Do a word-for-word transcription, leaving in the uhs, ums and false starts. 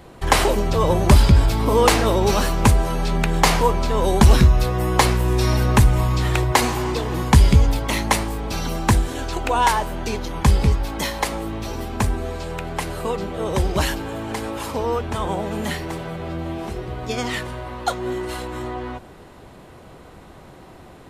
Oh no, oh no, oh no. Why did you do it? Oh no, hold on, yeah.